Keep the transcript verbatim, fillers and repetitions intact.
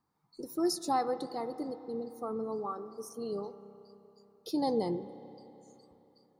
The first driver to carry the nickname in Formula One was Leo Kinnunen.